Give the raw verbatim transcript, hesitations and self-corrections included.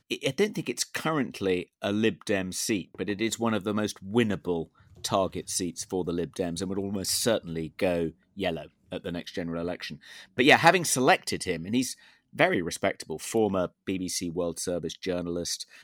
I don't think it's currently a Lib Dem seat, but it is one of the most winnable target seats for the Lib Dems and would almost certainly go yellow at the next general election. But yeah, having selected him, and he's very respectable, former B B C World Service journalist,